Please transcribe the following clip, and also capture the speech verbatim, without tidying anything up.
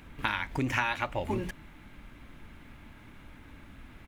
อ่าคุณทาครับผม